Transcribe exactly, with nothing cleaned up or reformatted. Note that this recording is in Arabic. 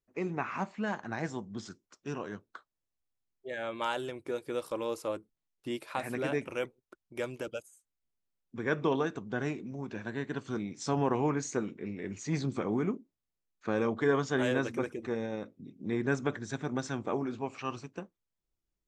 إلنا حفلة، أنا عايز أتبسط، إيه رأيك؟ يا معلم كده كده خلاص هوديك إحنا حفلة كده راب جامدة بس. بجد والله. طب ده رايق موت. إحنا كده كده في السمر أهو، لسه ال- ال- السيزون في أوله. فلو كده مثلا ايوه ده كده يناسبك كده. آه، يناسبك نسافر مثلا في أول أسبوع في شهر ستة.